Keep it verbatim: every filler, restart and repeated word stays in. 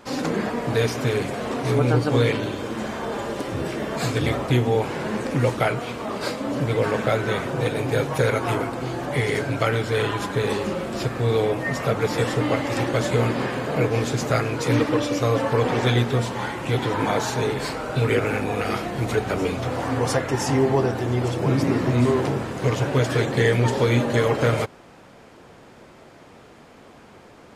de este de un grupo del delictivo local, digo local de, de la entidad federativa. Eh, varios de ellos que se pudo establecer su participación, algunos están siendo procesados por otros delitos y otros más eh, murieron en un enfrentamiento. O sea que sí hubo detenidos por este delito. Por supuesto, y que hemos podido, que ahorita